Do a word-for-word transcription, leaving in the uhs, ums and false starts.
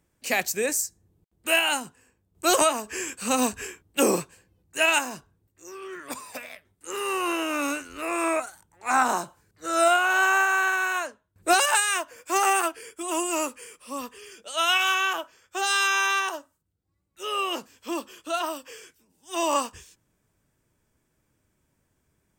Catch this. Ah! Ah! Ah! Ah! Ah! Ah! Ah! Ah! Ah! Ah!